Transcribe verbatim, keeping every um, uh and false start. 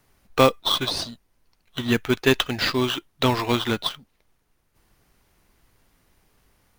Pas ceci. Il y a peut-être une chose dangereuse là-dessous.